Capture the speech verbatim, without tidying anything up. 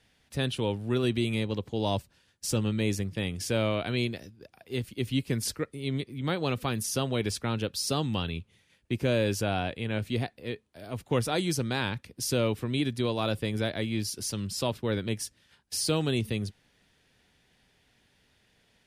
potential of really being able to pull off some amazing things. So, I mean, if if you can, scr- you, you might want to find some way to scrounge up some money, because uh, you know, if you, ha- it, of course, I use a Mac, so for me to do a lot of things, I, I use some software that makes so many things.